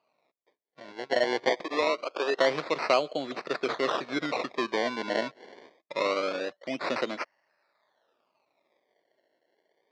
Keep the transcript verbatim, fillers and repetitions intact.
Legal, eu posso aproveitar e reforçar um convite para as pessoas seguirem se cuidando, né, uh, com o distanciamento